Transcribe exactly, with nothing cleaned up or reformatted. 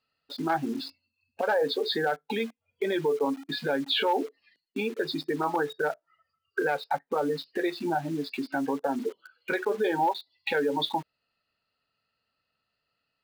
imágenes. Para eso se da clic en el botón Slideshow y el sistema muestra las actuales tres imágenes que están rotando. Recordemos que habíamos